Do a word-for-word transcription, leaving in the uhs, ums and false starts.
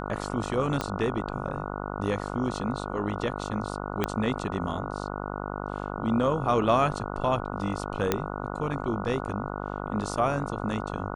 exclusiones debitae, the exclusions or rejections which nature demands. We know how large a part these play, according to Bacon, in the science of nature.